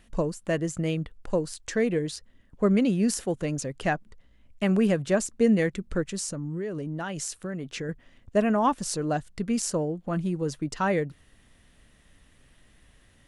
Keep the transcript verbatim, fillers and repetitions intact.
post that is named Post Traders, where many useful things are kept, and we have just been there to purchase some really nice furniture that an officer left to be sold when he was retired.